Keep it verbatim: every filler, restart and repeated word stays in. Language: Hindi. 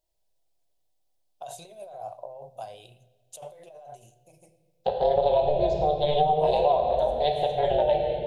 असली में करा ओ भाई, चपेट लगा दी। चपेट तो लगा दी, उसको गैरों में लगा, एक चपेट लगाई।